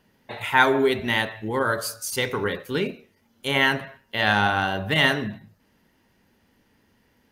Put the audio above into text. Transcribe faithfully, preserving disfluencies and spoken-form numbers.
how WithNet works separately, and uh, then